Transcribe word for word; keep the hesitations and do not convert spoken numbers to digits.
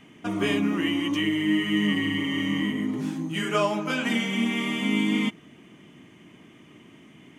I've been redeemed. You don't believe.